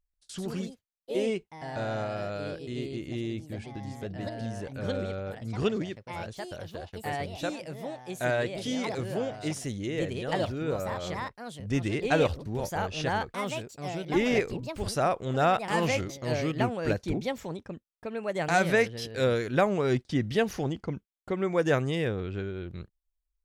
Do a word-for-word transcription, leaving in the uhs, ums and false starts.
souris et, euh, et, et, et que je te dise pas de bêtises, euh, une grenouille, voilà, ça, à chaque fois ça m'échappe, qui vont essayer d'aider à leur tour Sherlock. Et pour ça, on a un jeu, un jeu de plateau qui est bien fourni comme comme le mois dernier. Avec là, qui est bien fourni comme comme le mois dernier.